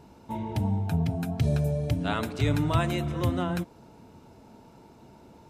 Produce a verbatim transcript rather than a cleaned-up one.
Там, где манит луна.